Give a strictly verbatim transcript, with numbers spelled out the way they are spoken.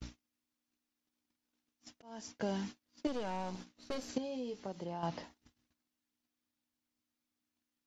Спасская, сериал, все серии подряд.